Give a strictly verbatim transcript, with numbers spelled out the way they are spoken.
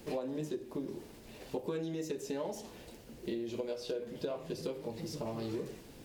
pour animer cette, co- pour co-animer cette séance. Et je remercierai plus tard Christophe quand il sera arrivé.